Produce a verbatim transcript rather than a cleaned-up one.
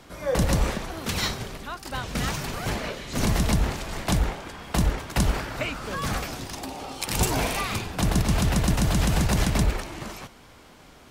Talk about maximization. Paper.